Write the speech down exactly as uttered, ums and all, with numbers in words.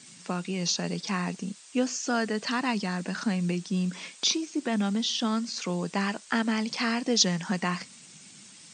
اتفاقی اشاره کردیم. یا ساده تر اگر بخوایم بگیم چیزی به نام شانس رو در عملکرد ژن‌ها دخیل